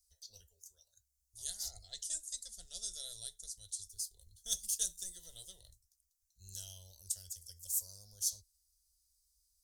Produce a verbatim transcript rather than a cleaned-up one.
political thriller. Yeah, honestly. I can't think of another that I liked as much as this one. I can't think of another one. No, I'm trying to think like The Firm or something.